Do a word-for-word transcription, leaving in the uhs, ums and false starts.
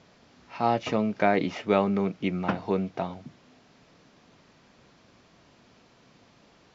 Har Cheong Gai is well known in my hometown